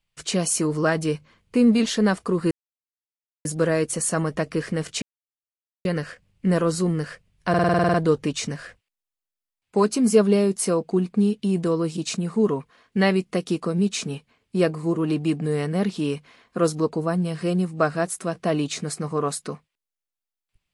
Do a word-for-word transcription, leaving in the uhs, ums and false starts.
В часі у владі, тим більше навкруги збирається саме таких невчених, нерозумних, а дотичних. Потім з'являються окультні і ідеологічні гуру, навіть такі комічні, як гуру лібідної енергії, розблокування генів багатства та лічностного росту.